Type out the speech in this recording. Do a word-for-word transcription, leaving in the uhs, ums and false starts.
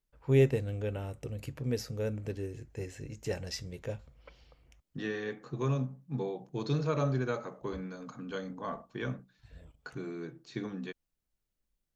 후회되는 거나 또는 기쁨의 순간들에 대해서 있지 않으십니까? 예, 그거는 뭐 모든 사람들이 다 갖고 있는 감정인 것 같고요. 그 지금 이제